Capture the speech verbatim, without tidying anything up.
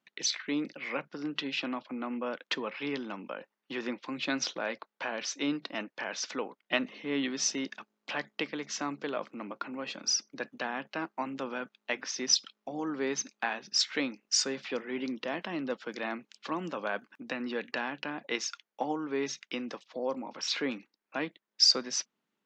a string representation of a number to a real number using functions like parseInt and parseFloat. And here you will see a practical example of number conversions. The data on the web exists always as string. So if you're reading data in the program from the web, then your data is always in the form of a string, right? So this